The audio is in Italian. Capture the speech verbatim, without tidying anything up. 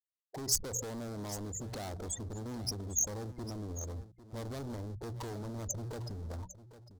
Questo fonema unificato si pronuncia in differenti maniere, normalmente come una fricativa.